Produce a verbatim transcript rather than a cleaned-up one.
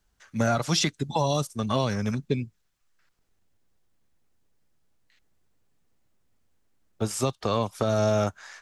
ما يعرفوش يكتبوها اصلا، اه يعني ممكن. بالظبط اه. ف